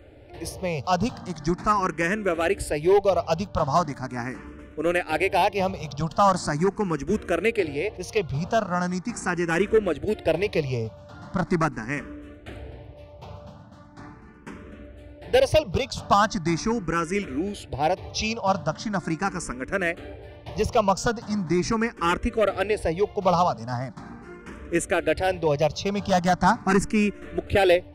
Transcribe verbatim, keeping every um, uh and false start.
इसमें अधिक एकजुटता और गहन व्यवहारिक सहयोग और अधिक प्रभाव देखा गया है। उन्होंने आगे कहा कि हम एकजुटता और सहयोग को मजबूत करने के लिए, इसके भीतर रणनीतिक साझेदारी को मजबूत करने के लिए प्रतिबद्ध हैं। दरअसल ब्रिक्स पांच देशों ब्राजील, रूस, भारत, चीन और दक्षिण अफ्रीका का संगठन है, जिसका मकसद इन देशों में आर्थिक और अन्य सहयोग को बढ़ावा देना है। इसका गठन दो हज़ार छह में किया गया था और इसकी मुख्यालय